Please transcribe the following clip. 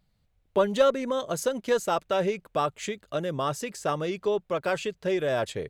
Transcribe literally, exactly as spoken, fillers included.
પંજાબીમાં અસંખ્ય સાપ્તાહિક, પાક્ષિક અને માસિક સામયિકો પ્રકાશિત થઈ રહ્યા છે.